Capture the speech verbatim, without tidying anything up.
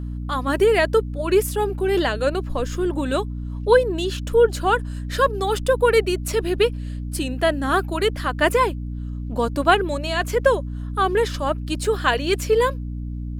আমাদের এত পরিশ্রম করে লাগানো ফসলগুলো ওই নিষ্ঠুর ঝড় সব নষ্ট করে দিচ্ছে ভেবে চিন্তা না করে থাকা যায়? গতবার মনে আছে তো আমরা সবকিছু হারিয়েছিলাম?